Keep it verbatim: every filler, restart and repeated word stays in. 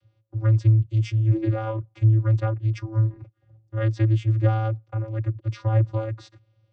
renting each unit out? Can you rent out each room? Right, say that you've got, I don't know, like a, a triplex,